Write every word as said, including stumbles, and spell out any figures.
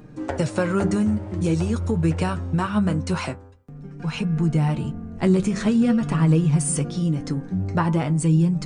تفرد يليق بك مع من تحب. أحب داري التي خيمت عليها السكينة بعد أن زينت